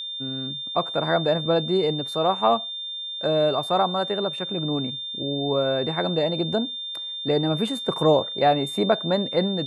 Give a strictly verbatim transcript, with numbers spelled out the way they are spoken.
مم. اكتر حاجه مضايقاني في البلد دي ان بصراحه آه، الاسعار عماله تغلى بشكل جنوني، ودي حاجه مضايقاني جدا، لان مفيش استقرار. يعني سيبك من ان